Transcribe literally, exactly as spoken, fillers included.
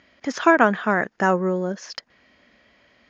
'Tis heart on heart thou rulest.